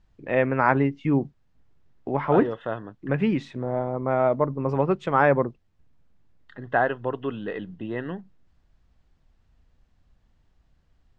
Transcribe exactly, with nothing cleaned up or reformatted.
آه، من على اليوتيوب، وحاولت. ايوه فاهمك. مفيش، ما ما برضه ما ظبطتش معايا برضه. انت عارف برضو ال- البيانو؟